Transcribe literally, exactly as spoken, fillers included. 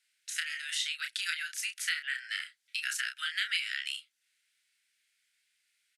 Felelősség vagy kihagyott zicser lenne, igazából nem élni.